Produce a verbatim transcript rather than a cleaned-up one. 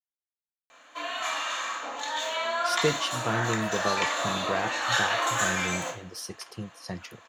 Stitch binding developed from wrap back binding in the sixteenth century.